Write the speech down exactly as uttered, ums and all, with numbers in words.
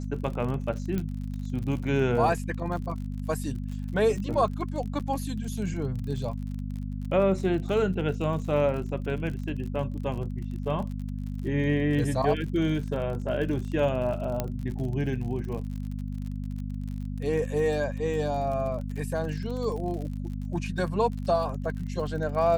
c'était pas quand même facile. Surtout que. Ouais, c'était quand même pas facile. Mais dis-moi, que, que penses-tu de ce jeu déjà? Euh, c'est très intéressant, ça, ça permet de se détendre tout en réfléchissant. Et c'est je ça. dirais que ça, ça aide aussi à, à découvrir de nouveaux joueurs. Et, et, et, euh, et c'est un jeu où, où tu développes ta, ta culture générale.